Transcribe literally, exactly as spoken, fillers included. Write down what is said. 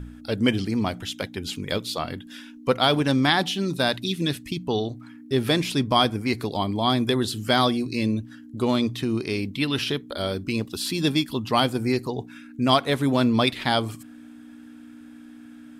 Admittedly, my perspective is from the outside, but I would imagine that even if people eventually buy the vehicle online, there is value in going to a dealership, uh, being able to see the vehicle, drive the vehicle. Not everyone might have